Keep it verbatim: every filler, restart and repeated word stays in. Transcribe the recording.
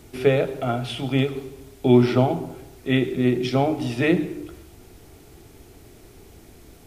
faire un sourire aux gens. Et les gens disaient